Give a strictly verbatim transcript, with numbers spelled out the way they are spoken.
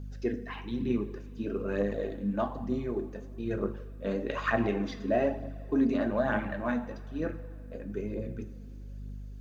التفكير التحليلي والتفكير النقدي والتفكير حل المشكلات، كل دي أنواع من أنواع التفكير